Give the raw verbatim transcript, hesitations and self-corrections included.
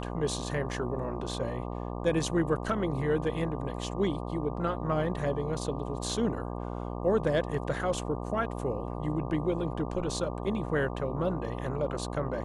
Missus Hampshire went on to say, that as we were coming here the end of next week, you would not mind having us a little sooner, or that if the house were quite full, you would be willing to put us up anywhere till Monday and let us come back